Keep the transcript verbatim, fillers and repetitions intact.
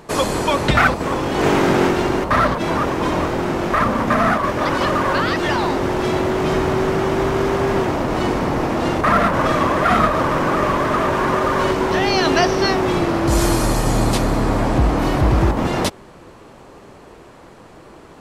The fuck out! Damn, that's it!